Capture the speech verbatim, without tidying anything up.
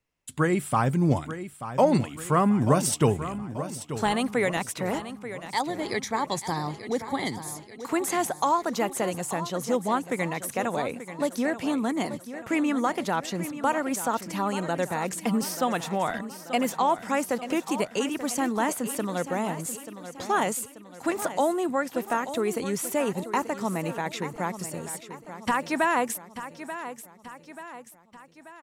Spray five in one. Only from Rust-Oleum. Planning for your next trip? Elevate your travel style with Quince. Quince has all the jet-setting essentials you'll want for your next getaway, like European linen, premium luggage options, buttery soft Italian leather bags, and so much more. And is all priced at fifty to eighty percent less than similar brands. Plus, Quince only works with factories that use safe and ethical manufacturing practices. Pack your bags. Pack your bags. Pack your bags. Pack your bags.